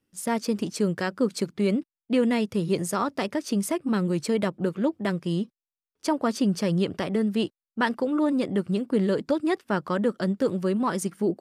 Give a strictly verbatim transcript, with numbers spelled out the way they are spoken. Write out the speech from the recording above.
ra trên thị trường cá cược trực tuyến. Điều này thể hiện rõ tại các chính sách mà người chơi đọc được lúc đăng ký. Trong quá trình trải nghiệm tại đơn vị, bạn cũng luôn nhận được những quyền lợi tốt nhất và có được ấn tượng với mọi dịch vụ